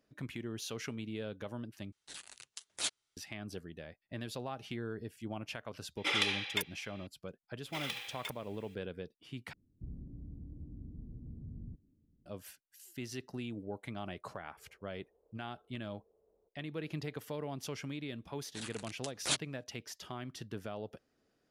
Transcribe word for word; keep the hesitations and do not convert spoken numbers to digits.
computers, social media, government think his hands every day. And there's a lot here. If you want to check out this book, we'll link to it in the show notes. But I just want to talk about a little bit of it. He of physically working on a craft, right? Not, you know, anybody can take a photo on social media and post it and get a bunch of likes. Something that takes time to develop